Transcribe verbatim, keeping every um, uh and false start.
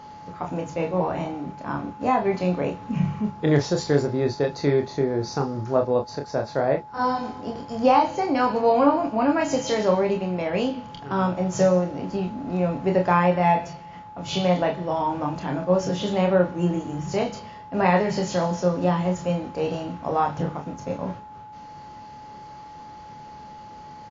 the Coffee Meets Bagel, and um, yeah, they're doing great. And your sisters have used it too to some level of success, right? Um, yes and no. Well, one of, one of my sisters has already been married, um, and so you, you know, with a guy that she met like long, long time ago, so she's never really used it. And my other sister also, yeah, has been dating a lot through Coffee Meets Bagel.